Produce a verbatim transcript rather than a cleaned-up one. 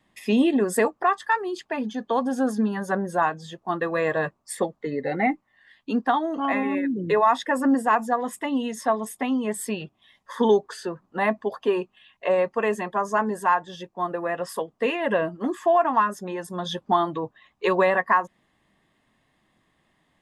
filhos, eu praticamente perdi todas as minhas amizades de quando eu era solteira, né? Então, é, Caramba. eu acho que as amizades, elas têm isso, elas têm esse fluxo, né? Porque, é, por exemplo, as amizades de quando eu era solteira não foram as mesmas de quando eu era casada.